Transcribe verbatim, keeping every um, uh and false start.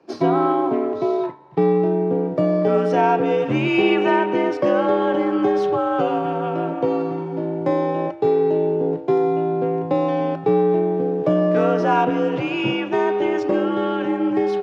songs, 'cause I believe that there's good in this world, 'cause I believe